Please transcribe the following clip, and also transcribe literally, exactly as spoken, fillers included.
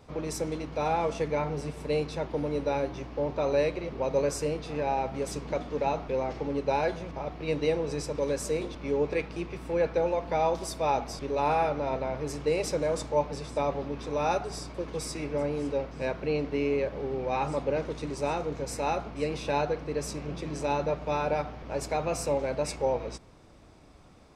Polícia Militar, ao chegarmos em frente à comunidade de Ponta Alegre, o adolescente já havia sido capturado pela comunidade, apreendemos esse adolescente e outra equipe foi até o local dos fatos. E lá na, na residência, né, os corpos estavam mutilados, foi possível ainda é, apreender o, a arma branca utilizada, o teçado, e a enxada que teria sido utilizada para a escavação, né, das covas.